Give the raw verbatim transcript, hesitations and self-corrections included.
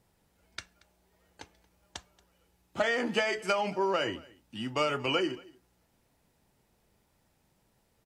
Pancakes on parade. You better believe it.